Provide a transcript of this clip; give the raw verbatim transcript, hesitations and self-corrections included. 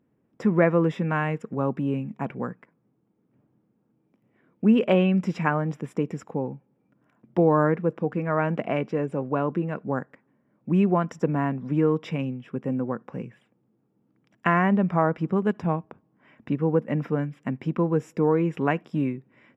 to revolutionize well-being at work. We aim to challenge the status quo. Bored with poking around the edges of well-being at work, we want to demand real change within the workplace and empower people at the top, people with influence, and people with stories like you